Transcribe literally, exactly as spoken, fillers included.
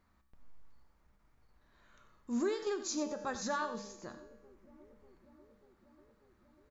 выключи это пожалуйста